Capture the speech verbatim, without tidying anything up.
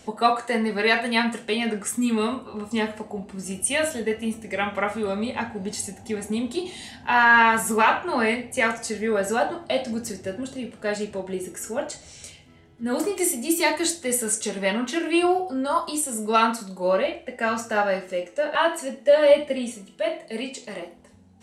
Опаковката е невероятна, нямам търпение да го снимам в някаква композиция. Следете инстаграм профила ми, ако обичате такива снимки. А, златно е, цялото червило е златно. Ето го цветът му, ще ви покажа и по-близък сводч. На устните седи сякаш ще с червено червило, но и с гланц отгоре, така остава ефекта. А цвета е трийсет и пет Rich Red.